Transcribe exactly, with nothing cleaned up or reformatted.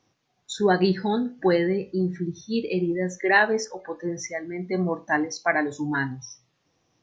Su aguijón puede infligir heridas graves o potencialmente mortales para los humanos.